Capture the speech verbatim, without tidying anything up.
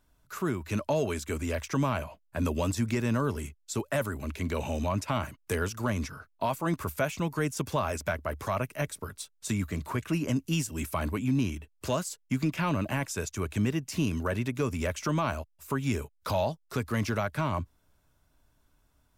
Crew can always go the extra mile, and the ones who get in early so everyone can go home on time. There's Grainger, offering professional-grade supplies backed by product experts so you can quickly and easily find what you need. Plus, you can count on access to a committed team ready to go the extra mile for you. Call, click Grainger dot com.